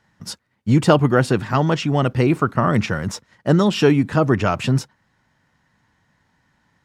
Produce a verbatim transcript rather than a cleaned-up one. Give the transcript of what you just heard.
You tell Progressive how much you want to pay for car insurance, and they'll show you coverage options